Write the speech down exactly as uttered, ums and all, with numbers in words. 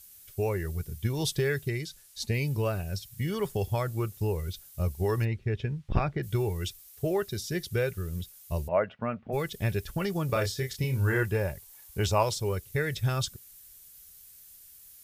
Foyer with a dual staircase, stained glass, beautiful hardwood floors, a gourmet kitchen, pocket doors, four to six bedrooms, a large front porch, and a twenty-one by sixteen rear deck. There's also a carriage house